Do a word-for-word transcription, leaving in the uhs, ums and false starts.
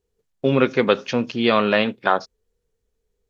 उम्र के बच्चों की ऑनलाइन क्लास।